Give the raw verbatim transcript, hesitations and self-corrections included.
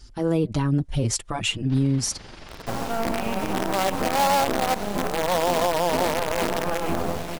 I laid down the paste brush and mused.